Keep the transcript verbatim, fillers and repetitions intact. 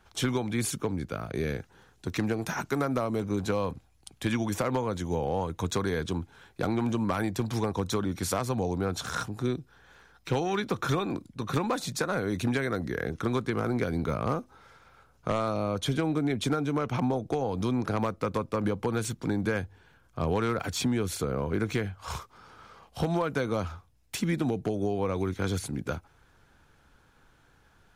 즐거움도 있을 겁니다. 예. 또 김장 다 끝난 다음에 그 저 돼지고기 삶아가지고 겉절이에 좀 양념 좀 많이 듬뿍 한 겉절이 이렇게 싸서 먹으면 참 그 겨울이 또 그런 또 그런 맛이 있잖아요. 김장이란 게 그런 것 때문에 하는 게 아닌가. 아 최정근님 지난 주말 밥 먹고 눈 감았다 떴다 몇 번 했을 뿐인데 아, 월요일 아침이었어요. 이렇게 허무할 때가 티비도 못 보고라고 이렇게 하셨습니다.